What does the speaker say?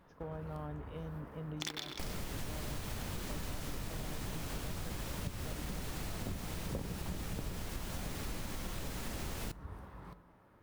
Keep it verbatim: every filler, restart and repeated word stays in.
what's going on in, in the U S